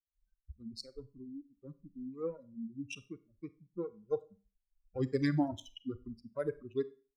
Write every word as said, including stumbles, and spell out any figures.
donde se ha constituido en un socio estratégico de negocio. Hoy tenemos los principales proyectos